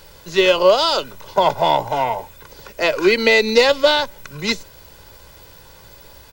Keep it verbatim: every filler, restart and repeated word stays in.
The rug? uh, we may never be